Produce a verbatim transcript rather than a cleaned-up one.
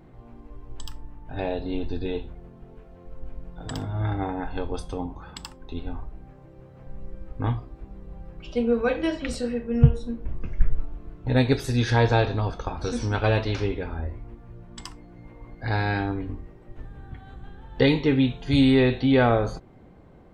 Äh, die, die, die. Ah, hier Rüstung. Die hier. Ne? Ich denke, wir wollten das nicht so viel benutzen. Ja, dann gibst du die Scheiße halt in Auftrag. Das ist mir relativ egal. Ähm. Denkt ihr, wie, wie dir